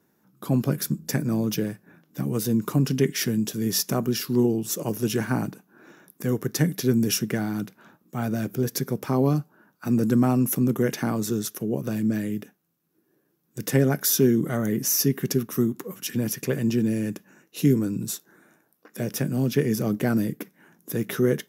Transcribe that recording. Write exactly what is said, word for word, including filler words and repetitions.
complex technology that was in contradiction to the established rules of the jihad. They were protected in this regard by their political power and the demand from the great houses for what they made. The Tleilaxu are a secretive group of genetically engineered humans. Their technology is organic. They create